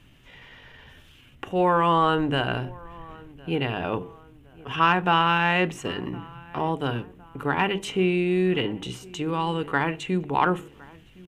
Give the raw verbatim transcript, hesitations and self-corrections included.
pour on the, you know, high vibes and all the gratitude and just do all the gratitude water